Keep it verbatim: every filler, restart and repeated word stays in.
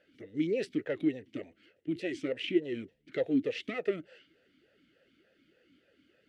есть какой-нибудь там путей сообщения какого-то штата.